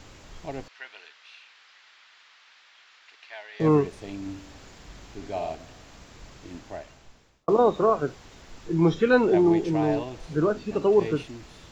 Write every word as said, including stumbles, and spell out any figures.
What a privilege to carry everything to God in prayer. خلاص راحت. المشكلة إنه إنه دلوقتي في تطور في